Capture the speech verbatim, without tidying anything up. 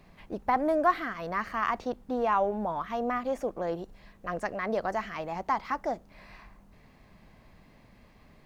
อีกแป๊บนึงก็หายนะคะอาทิตย์เดียวหมอให้มากที่สุดเลยหลังจากนั้นเดี๋ยวก็จะหายแล้วแต่ถ้าเกิด